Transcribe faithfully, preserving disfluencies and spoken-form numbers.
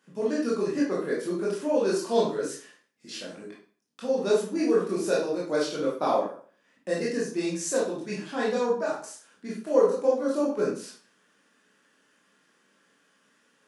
The political hypocrites who control this Congress, he shouted, told us we were to settle the question of power, and it is being settled behind our backs before the Congress opens.